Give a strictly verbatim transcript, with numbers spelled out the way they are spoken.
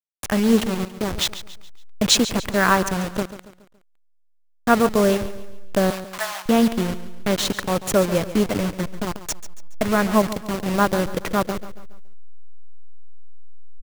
unusually flushed, and she kept her eyes on her book. Probably the Yankee, as she called Sylvia even in her thoughts, had run home to tell her mother of the trouble.